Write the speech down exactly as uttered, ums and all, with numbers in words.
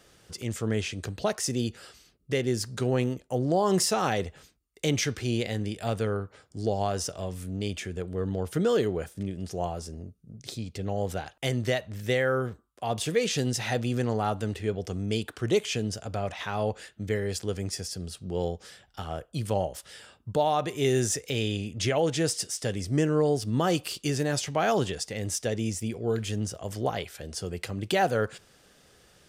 information complexity that is going alongside entropy and the other laws of nature that we're more familiar with, Newton's laws and heat and all of that. And that their observations have even allowed them to be able to make predictions about how various living systems will uh, evolve. Bob is a geologist, studies minerals. Mike is an astrobiologist and studies the origins of life. And so they come together